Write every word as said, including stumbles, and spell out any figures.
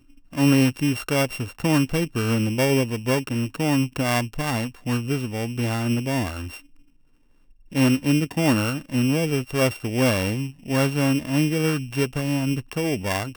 Only a few scraps of torn paper and the bowl of a broken corn-cob pipe were visible behind the bars. And in the corner, and rather thrust away, was an angular japanned toolbox